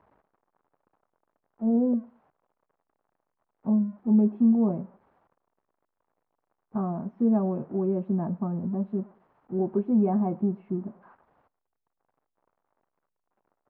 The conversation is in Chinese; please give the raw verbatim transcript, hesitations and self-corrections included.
哦，嗯，我没听过哎。啊，虽然我我也是南方人，但是我不是沿海地区的。